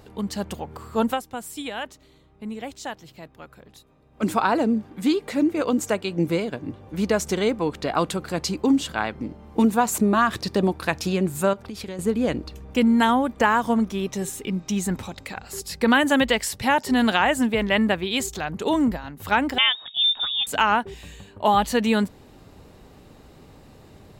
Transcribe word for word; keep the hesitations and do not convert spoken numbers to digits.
unter Druck. Und was passiert, wenn die Rechtsstaatlichkeit bröckelt? Und vor allem, wie können wir uns dagegen wehren? Wie das Drehbuch der Autokratie umschreiben? Und was macht Demokratien wirklich resilient? Genau darum geht es in diesem Podcast. Gemeinsam mit Expertinnen reisen wir in Länder wie Estland, Ungarn, Frankreich, U S A, Orte, die uns